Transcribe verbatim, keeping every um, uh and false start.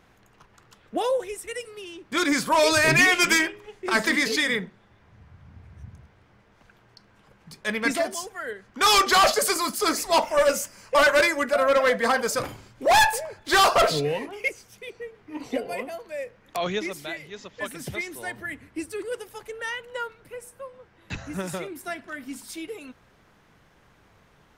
Whoa, he's hitting me! Dude, he's rolling into the... I think he's cheating. Any med kits? All over. No, Josh, this is too small for us. All right, ready? We're gonna run away behind this. What? Josh! What? He's cheating. Get my helmet. Oh, he has he's a ma he has a fucking pistol. It's a stream sniper. He's doing it with a fucking Magnum pistol. He's a stream sniper. He's cheating.